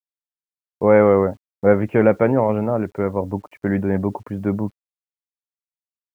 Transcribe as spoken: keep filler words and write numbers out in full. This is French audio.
Ouais, ouais, ouais. Bah, vu que la panure en général, elle peut avoir beaucoup tu peux lui donner beaucoup plus de boue.